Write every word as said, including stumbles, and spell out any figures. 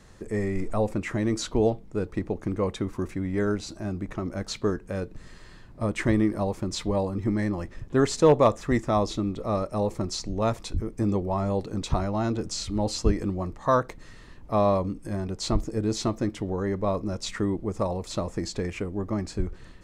A elephant training school that people can go to for a few years and become expert at uh, training elephants well and humanely. There are still about three thousand uh, elephants left in the wild in Thailand. It's mostly in one park, um, and it's something, it is something to worry about, and that's true with all of Southeast Asia. We're going to